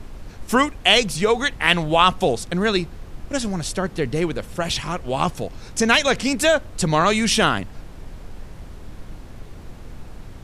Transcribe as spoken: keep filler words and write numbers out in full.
Fruit, eggs, yogurt, and waffles. And really, who doesn't want to start their day with a fresh, hot waffle? Tonight, La Quinta, tomorrow you shine.